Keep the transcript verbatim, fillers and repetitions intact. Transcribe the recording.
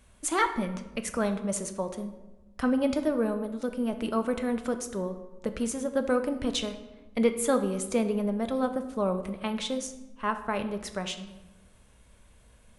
"What's happened?" exclaimed Missus Fulton, coming into the room and looking at the overturned footstool, the pieces of the broken pitcher, and at Sylvia standing in the middle of the floor with an anxious, half-frightened expression.